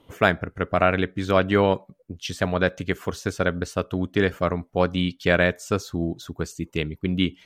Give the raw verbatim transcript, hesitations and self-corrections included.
offline per preparare l'episodio ci siamo detti che forse sarebbe stato utile fare un po' di chiarezza su, su questi temi, quindi